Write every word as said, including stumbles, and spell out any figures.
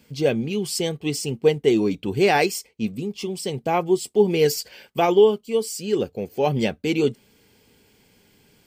de mil cento e cinquenta e oito reais e vinte e um centavos por mês, valor que oscila conforme a periodicidade